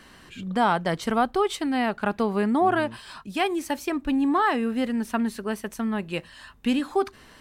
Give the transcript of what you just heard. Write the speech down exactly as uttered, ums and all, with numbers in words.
Да, да, червоточины, кротовые норы. Mm-hmm. Я не совсем понимаю, и уверена, со мной согласятся многие, переход